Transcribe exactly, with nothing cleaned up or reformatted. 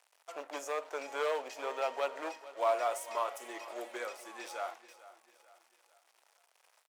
Je me présente Thunder, originaire de la Guadeloupe. Voilà, Martinique, Robert, c'est déjà.